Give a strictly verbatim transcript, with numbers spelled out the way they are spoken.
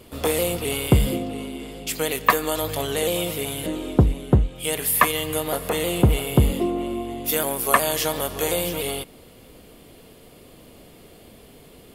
Baby, j'mets les deux mains dans ton lady. Y'a le feeling on my baby. Viens on voyage on my baby.